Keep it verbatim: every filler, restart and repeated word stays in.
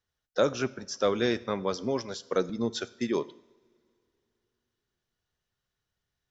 также представляет нам возможность продвинуться вперед.